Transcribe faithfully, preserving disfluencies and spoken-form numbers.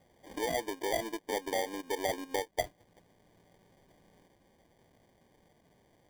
viene dei grandi problemi della libertà.